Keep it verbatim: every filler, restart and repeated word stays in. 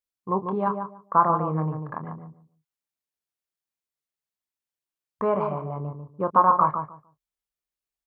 Lukija Karoliina Nikkanen. Perheelleni, jota rakastan.